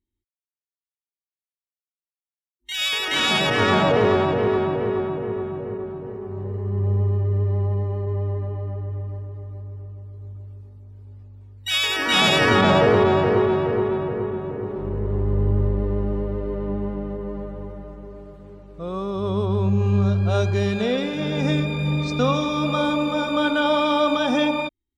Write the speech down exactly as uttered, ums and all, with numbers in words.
अग्ने स्तोमं मनामहे